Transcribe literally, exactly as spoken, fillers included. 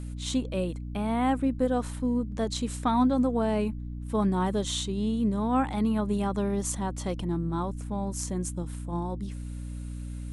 She ate every bit of food that she found on the way, for neither she nor any of the others had taken a mouthful since the fall before.